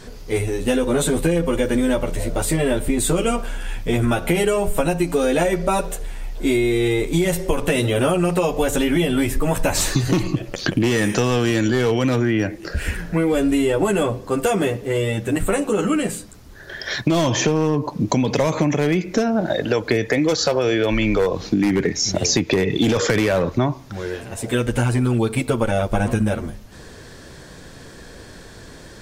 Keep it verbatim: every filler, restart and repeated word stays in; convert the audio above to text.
Eh, ya lo conocen ustedes porque ha tenido una participación en Al fin solo. Es maquero, fanático del iPad eh, y es porteño, ¿no? No todo puede salir bien, Luis. ¿Cómo estás? Bien, todo bien, Leo. Buenos días. Muy buen día. Bueno, contame, eh, ¿tenés franco los lunes? No, yo como trabajo en revista, lo que tengo es sábado y domingo libres, bien. Así que y los feriados, ¿no? Muy bien. Así que no te estás haciendo un huequito para, para atenderme.